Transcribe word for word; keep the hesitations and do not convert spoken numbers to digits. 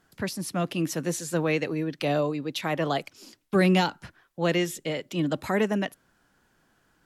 person smoking. So this is the way that we would go. We would try to like bring up what is it, you know, the part of them that